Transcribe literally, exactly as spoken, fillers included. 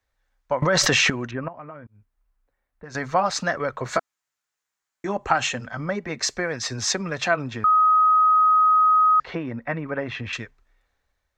But rest assured, you're not alone. There's a vast network of families with your passion and may be experiencing similar challenges. Key in any relationship.